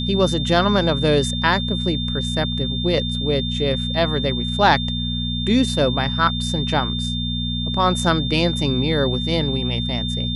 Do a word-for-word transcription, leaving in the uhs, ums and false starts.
He was a gentleman of those actively perceptive wits which, if ever they reflect, do so by hops and jumps, upon some dancing mirror within, we may fancy.